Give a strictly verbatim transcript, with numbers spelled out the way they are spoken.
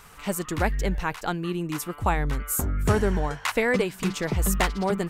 has a direct impact on meeting these requirements. Furthermore, Faraday Future has spent more than